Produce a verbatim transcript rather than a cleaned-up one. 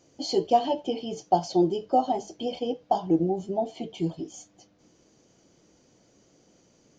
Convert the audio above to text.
se caractérise par son décor inspiré par le mouvement futuriste.